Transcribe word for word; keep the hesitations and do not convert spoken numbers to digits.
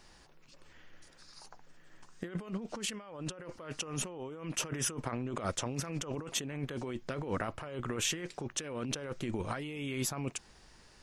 일본 후쿠시마 원자력발전소 오염처리수 방류가 정상적으로 진행되고 있다고 라파엘 그로시 국제원자력기구 아이에이이에이 사무처